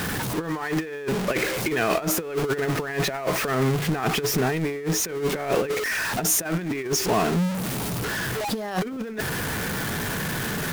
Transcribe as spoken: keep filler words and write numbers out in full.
reminded, like, you know, us that, like, we're gonna branch out from not just nineties, so we've got, like, a seventies one. Yeah. Ooh, the